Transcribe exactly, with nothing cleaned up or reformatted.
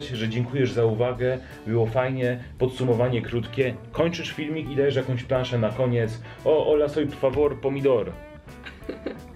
że dziękujesz za uwagę, było fajnie, podsumowanie krótkie. Kończysz filmik i dajesz jakąś planszę na koniec. O, hola, soy por favor, pomidor.